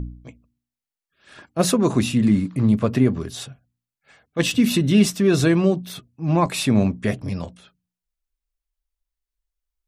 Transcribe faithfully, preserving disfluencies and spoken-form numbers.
Особых усилий не потребуется. Почти все действия займут максимум пять минут.